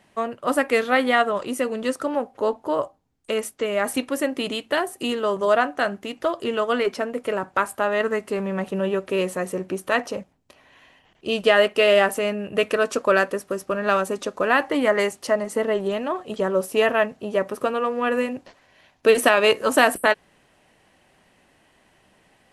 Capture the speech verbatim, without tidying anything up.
O sea, que es rallado y según yo es como coco, este, así pues en tiritas y lo doran tantito y luego le echan de que la pasta verde, que me imagino yo que esa es el pistache. Y ya de que hacen, de que los chocolates pues ponen la base de chocolate y ya le echan ese relleno y ya lo cierran y ya pues cuando lo muerden, pues sabe, o sea,